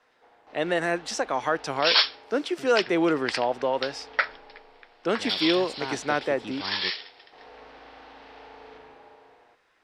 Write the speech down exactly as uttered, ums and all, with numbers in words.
and then had just like a heart-to-heart, don't you feel like they would have resolved all this? Don't yeah, you feel like it's not that deep? Minded.